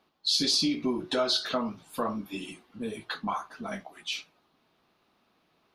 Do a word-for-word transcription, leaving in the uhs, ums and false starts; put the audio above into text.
Sisebo does come from the Mi'kmaq language.